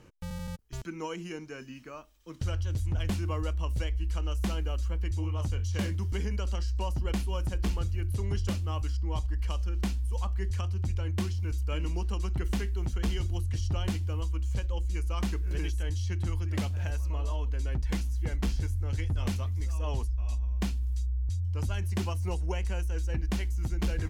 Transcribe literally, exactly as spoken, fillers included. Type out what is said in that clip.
Ich bin neu hier in der Liga und klatsch jetzt ein Silber-Rapper weg. Wie kann das sein, da hat Traffic wohl was erzählt? Du behinderter Spaß, rap so, als hätte man dir Zunge statt Nabelschnur abgekattet. So abgekattet wie dein Durchschnitt. Deine Mutter wird gefickt und für Ehebrust gesteinigt. Danach wird Fett auf ihr Sarg gepisst. Wenn ich dein Shit höre, Digga, pass mal out. Denn dein Text ist wie ein beschissener Redner, sagt nix aus. Das einzige, was noch wacker ist als deine Texte, sind deine